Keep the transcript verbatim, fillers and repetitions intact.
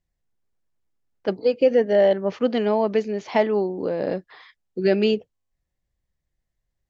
طب ليه كده؟ ده المفروض ان هو بيزنس حلو و- وجميل.